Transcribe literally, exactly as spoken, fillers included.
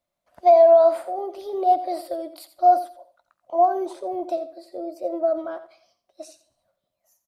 There are fourteen episodes plus one short episode in the this series.